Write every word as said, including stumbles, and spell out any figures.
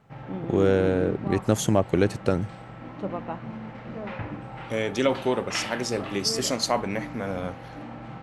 وبيتنافسوا مع الكليات التانية. تبقى. آه، دي لو كورة، بس حاجة زي البلاي ستيشن صعب ان احنا